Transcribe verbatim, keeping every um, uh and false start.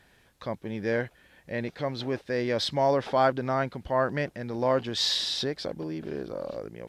company there. And it comes with a, a smaller five to nine compartment and the larger six, I believe it is. Uh, let me